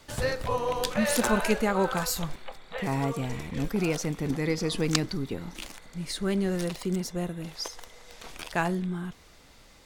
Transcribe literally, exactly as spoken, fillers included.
No sé por qué te hago caso. Calla, no querías entender ese sueño tuyo. Mi sueño de delfines verdes. Calma,